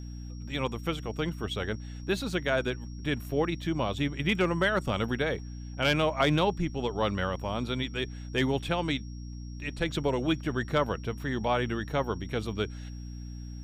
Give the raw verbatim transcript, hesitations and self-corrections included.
you know, the physical things for a second. This is a guy that did forty-two miles. He, he did a marathon every day. And I know I know people that run marathons, and he, they, they will tell me it takes about a week to recover, to, for your body to recover because of the